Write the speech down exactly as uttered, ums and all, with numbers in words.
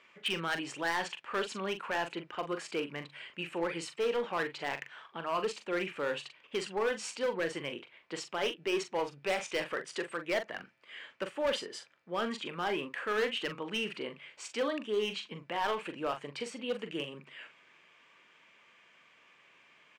Giamatti's last personally crafted public statement before his fatal heart attack on August thirty-first, his words still resonate, despite baseball's best efforts to forget them. The forces, ones Giamatti encouraged and believed in, still engaged in battle for the authenticity of the game,